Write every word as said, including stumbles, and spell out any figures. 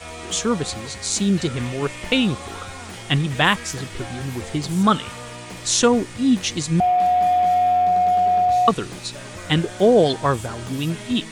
services seem to him worth paying for, and he backs his opinion with his money. So each is others, and all are valuing each.